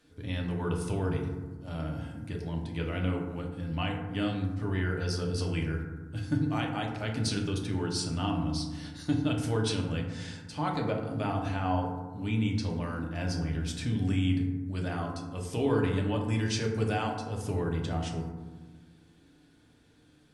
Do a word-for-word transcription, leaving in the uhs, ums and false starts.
and the word authority uh, get lumped together. I know in my young career as a, as a leader, I, I, I consider those two words synonymous, unfortunately. Talk about, about how we need to learn as leaders to lead without authority, and what leadership without authority, Joshua?